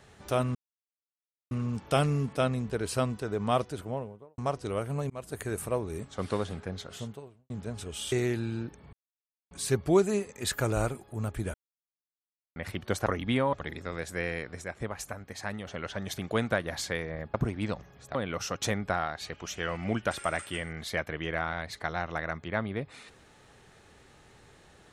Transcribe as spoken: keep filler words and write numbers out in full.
tan, tan, tan interesante de martes, como, como todos los martes. La verdad es que no hay martes que defraude, ¿eh? Son todos intensos. Son todos muy intensos. El, ¿Se puede escalar una pirámide? En Egipto está prohibido, prohibido desde, desde hace bastantes años. En los años cincuenta ya se ha prohibido. En los ochenta se pusieron multas para quien se atreviera a escalar la Gran Pirámide.